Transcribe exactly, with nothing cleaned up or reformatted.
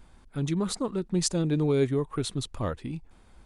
And you must not let me stand in the way of your Christmas party.